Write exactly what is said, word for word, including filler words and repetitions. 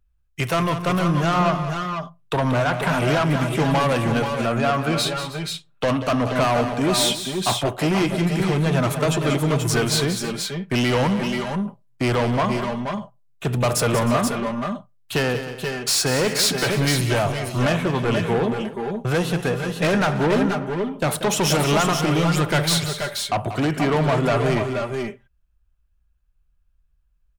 ήταν ότι ήταν μια τρομερά καλή αμυντική ομάδα United. Δηλαδή, αν δεις τον, τα νοκάουτ της, αποκλείει εκείνη τη χρονιά για να φτάσει στο τελικό με τη Chelsea, τη Λιόν, τη Ρώμα και την Μπαρτσελώνα. Και σε έξι παιχνίδια μέχρι τον τελικό δέχεται ένα γκολ και αυτό στο Ζερλάνα του Λιόν δεκαέξι. Αποκλείει τη Ρώμα δηλαδή